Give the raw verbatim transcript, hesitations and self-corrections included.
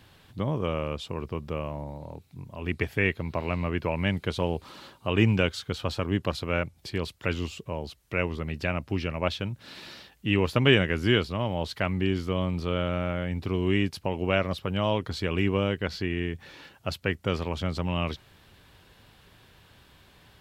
no? de, sobretot de l'I P C, que en parlem habitualment, que és l'índex que es fa servir per saber si els preus, els preus de mitjana pugen o baixen. I ho estem veient aquests dies, no? Amb els canvis doncs, eh, introduïts pel govern espanyol, que si l'I V A, que si aspectes relacionats amb l'energia.